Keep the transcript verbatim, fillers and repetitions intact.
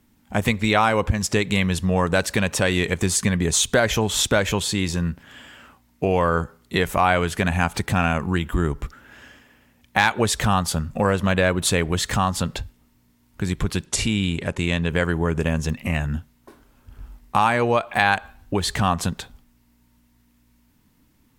I think the Iowa-Penn State game is more, that's going to tell you if this is going to be a special, special season or if Iowa's going to have to kind of regroup. At Wisconsin, or as my dad would say, Wisconsin, because he puts a T at the end of every word that ends in N. Iowa at Wisconsin.